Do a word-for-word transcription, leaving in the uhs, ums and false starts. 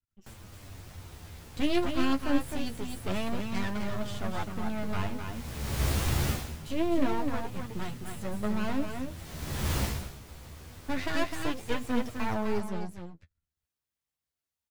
Do you often see the same animal show up in your life? Do you know what it might symbolize? Perhaps it isn't always a